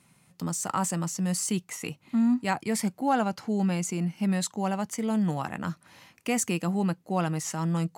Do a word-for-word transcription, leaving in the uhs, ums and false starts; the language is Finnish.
asemassa myös siksi. Mm. Ja jos he kuolevat huumeisiin, he myös kuolevat silloin nuorena. Keski-ikä huumekuolemissa on noin